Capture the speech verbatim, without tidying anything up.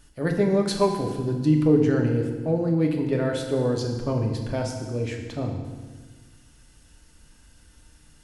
Everything looks hopeful for the depot journey if only we can get our stores and ponies past the glacier tongue.